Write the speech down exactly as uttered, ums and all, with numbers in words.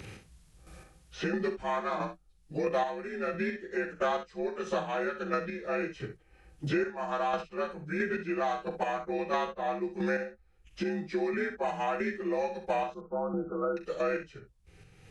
सिंधफाना गोदावरी नदीक एकटा छोट सहायक नदी अछि जे महाराष्ट्रक बीड जिलाक पाटोदा तालुक में चिंचोली पहाड़ीक लग पास सँ निकलैत अछि।